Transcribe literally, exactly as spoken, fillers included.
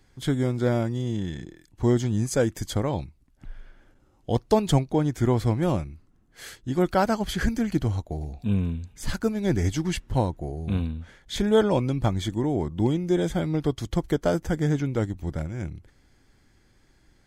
최 위원장이 보여준 인사이트처럼 어떤 정권이 들어서면 이걸 까닭없이 흔들기도 하고 음. 사금융에 내주고 싶어하고 음. 신뢰를 얻는 방식으로 노인들의 삶을 더 두텁게 따뜻하게 해준다기보다는